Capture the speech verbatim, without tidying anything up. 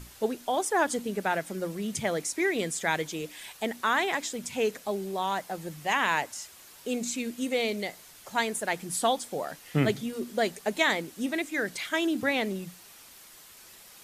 But we also have to think about it from the retail experience strategy. And I actually take a lot of that into even clients that I consult for. Hmm. Like you, like, again, even if you're a tiny brand, you